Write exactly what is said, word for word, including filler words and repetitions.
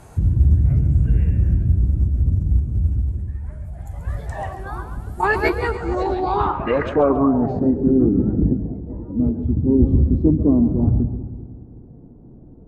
That's why we're in a safe area, not too close, because sometimes I could